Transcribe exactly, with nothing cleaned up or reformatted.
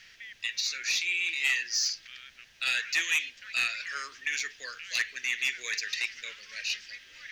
and so she is uh, doing uh, her news report like when the Amoeboids are taking over and rushing things.